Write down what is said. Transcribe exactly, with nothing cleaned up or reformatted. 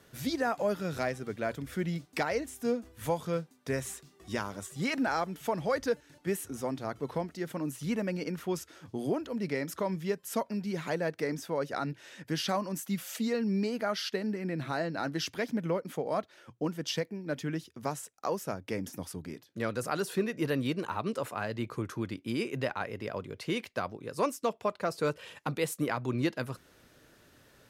Wieder eure Reisebegleitung für die geilste Woche des Jahres. Jeden Abend von heute bis Sonntag bekommt ihr von uns jede Menge Infos rund um die Gamescom. Wir zocken die Highlight-Games für euch an. Wir schauen uns die vielen Mega-Stände in den Hallen an. Wir sprechen mit Leuten vor Ort und wir checken natürlich, was außer Games noch so geht. Ja, und das alles findet ihr dann jeden Abend auf a r d kultur punkt d e, in der A R D Audiothek, da wo ihr sonst noch Podcast hört. Am besten ihr abonniert einfach